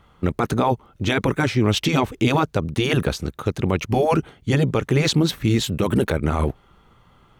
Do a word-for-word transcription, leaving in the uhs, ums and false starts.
پتہٕ گوٚو J Prakash university of Eva تبدیل گژھنہٕ خٲطرٕ مجبوٗر ییٚلہ برکلییس منٛز فیس دۄگنہٕ کرنہٕ آو۔